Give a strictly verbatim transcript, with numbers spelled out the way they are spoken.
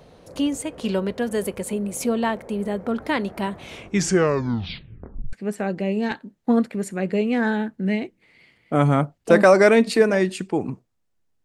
quince kilómetros desde que se inició la actividad volcánica. Isso é que você vai ganhar, quanto que você vai ganhar, né? Aham. Tem aquela garantia, né? E, tipo,